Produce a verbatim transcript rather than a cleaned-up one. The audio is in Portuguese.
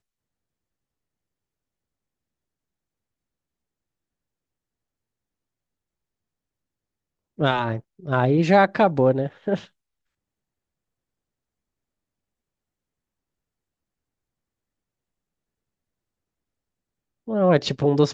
Ah, aí já acabou, né? Não, é tipo um dos